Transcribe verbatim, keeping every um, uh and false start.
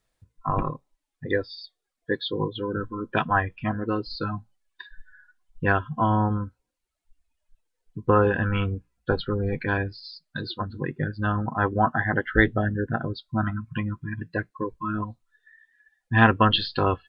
uh, I guess pixels or whatever that my camera does. So yeah, um, but I mean that's really it, guys. I just wanted to let you guys know. I want I had a trade binder that I was planning on putting up. I had a deck profile. I had a bunch of stuff,